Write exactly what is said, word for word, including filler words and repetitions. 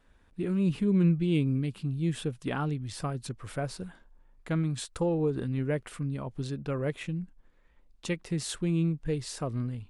The only human being making use of the alley besides the professor, coming stalwart and erect from the opposite direction, checked his swinging pace suddenly.